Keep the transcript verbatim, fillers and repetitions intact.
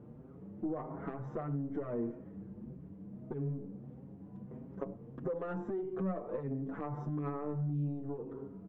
Wak Hassan Drive. The Temasek Club and Tasmania Road.